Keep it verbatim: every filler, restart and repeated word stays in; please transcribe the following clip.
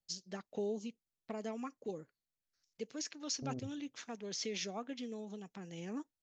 da couve para dar uma cor. Depois que você bateu no liquidificador, você joga de novo na panela,